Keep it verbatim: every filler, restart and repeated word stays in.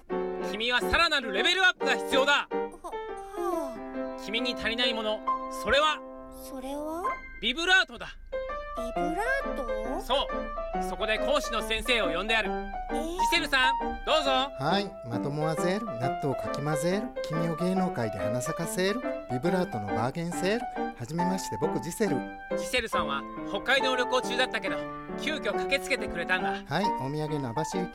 君はさらなるレベルアップが必要だ。は、はあ、君に足りないもの、それはそれはビブラートだ。ビブラート？そう、そこで講師の先生を呼んである。えー、ジセルさん、どうぞ。はい、マドモアゼール、ナットをかき混ぜる、君を芸能界で花咲かせる、ビブラートのバーゲンセール。はじめまして、僕ジセル。ジセルさんは北海道旅行中だったけど急遽駆けつけてくれたんだ。はい、お土産の網走